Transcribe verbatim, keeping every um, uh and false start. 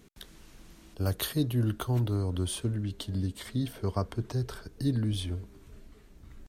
La crédule candeur de celui qui l'écrit fera peut-être illusion.